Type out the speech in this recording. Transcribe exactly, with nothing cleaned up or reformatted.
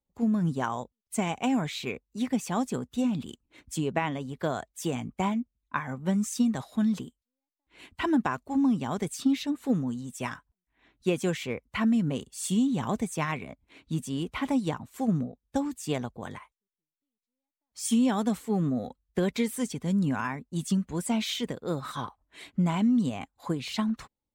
顾梦瑶在 L 市一个小酒店里举办了一个简单而温馨的婚礼。他们把顾梦瑶的亲生父母一家，也就是她妹妹徐瑶的家人以及她的养父母都接了过来。徐瑶的父母得知自己的女儿已经不在世的噩耗，难免会伤痛。